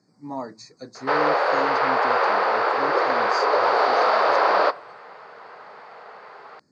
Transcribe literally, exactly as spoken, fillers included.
March, a jury found him guilty on three counts of official misconduct.